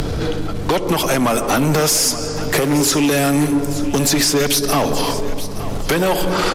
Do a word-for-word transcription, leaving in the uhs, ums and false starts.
Gott noch einmal anders kennenzulernen und sich selbst auch. Wenn auch